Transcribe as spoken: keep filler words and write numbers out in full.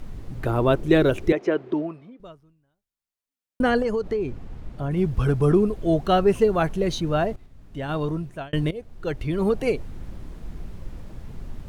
गावातल्या रस्त्याच्या दोन्ही बाजूंना नाले होते आणि भडभडून ओकावेसे वाटल्याशिवाय त्यावरून चालणे कठीण होते.